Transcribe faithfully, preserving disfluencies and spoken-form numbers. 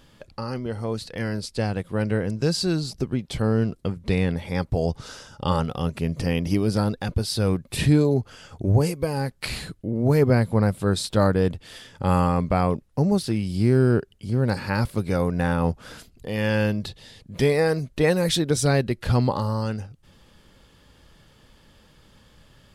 I'm your host, Aaron Static Render, and this is the return of Dan Hampel on Uncontained. He was on episode two way back, way back when I first started, uh, about almost a year, year and a half ago now. And Dan, Dan actually decided to come on